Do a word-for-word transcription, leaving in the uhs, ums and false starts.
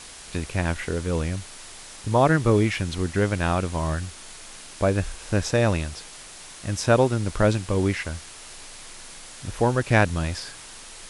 to the capture of Ilium. The modern Boeotians were driven out of Arne by the Thessalians and settled in the present Boeotia. The former Cadmeis